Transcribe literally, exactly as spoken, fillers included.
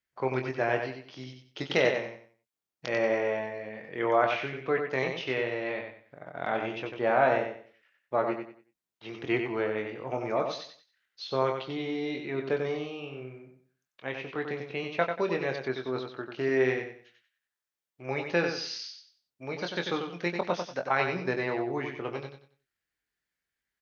comodidade que que querem. Eh, eu acho importante, eh, a gente ampliar, eh, vaga de emprego, eh, home office, só que eu também acho importante que a gente acolha, né, as pessoas, porque muitas muitas pessoas não têm capacidade ainda, né, hoje pelo menos